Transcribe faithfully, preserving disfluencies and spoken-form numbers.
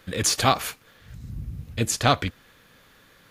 It's tough. It's tough.